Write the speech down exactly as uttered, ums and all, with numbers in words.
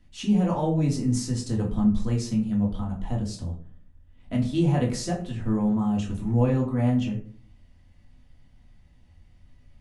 She had always insisted upon placing him upon a pedestal, and he had accepted her homage with royal grandeur.